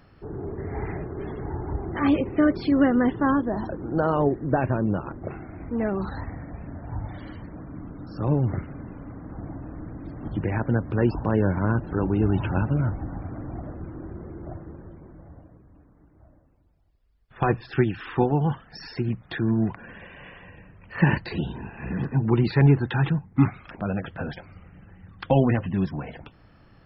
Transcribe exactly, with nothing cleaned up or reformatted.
I thought you were my father. No, that I'm not. No. So, would you be having a place by your heart for a weary traveller? five three four, C two, thirteen. Will he send you the title? Mm, by the next post. All we have to do is wait.